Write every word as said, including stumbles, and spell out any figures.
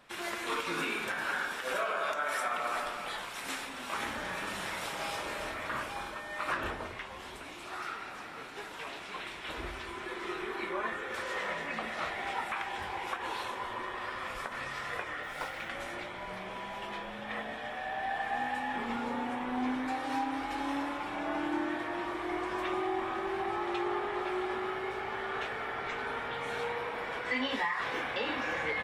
次はエイス。